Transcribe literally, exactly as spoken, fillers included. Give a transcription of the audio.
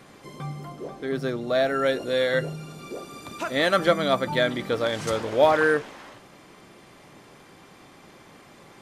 There's a ladder right there. And I'm jumping off again because I enjoy the water.